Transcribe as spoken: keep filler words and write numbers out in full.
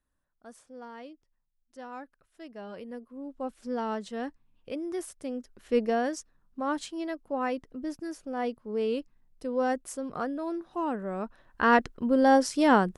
A slight, dark figure in a group of larger, indistinct figures marching in a quiet, businesslike way towards some unknown horror at Bulla's yard.